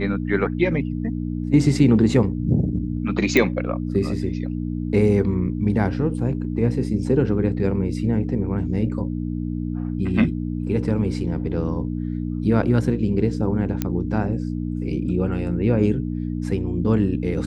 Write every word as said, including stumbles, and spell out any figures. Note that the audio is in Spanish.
nutriología, ¿me dijiste? Sí, sí, sí, nutrición. Nutrición, perdón. Sí, sí, nutrición. sí. Eh, mirá, yo, ¿sabes? Te voy a ser sincero, yo quería estudiar medicina, ¿viste? Mi hermano es médico y uh-huh. quería estudiar medicina, pero iba, iba a hacer el ingreso a una de las facultades eh, y bueno, y donde iba a ir se inundó el... Eh,